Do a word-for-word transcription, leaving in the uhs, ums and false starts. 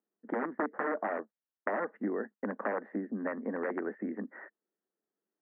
games they play are far fewer in a college season than in a regular season.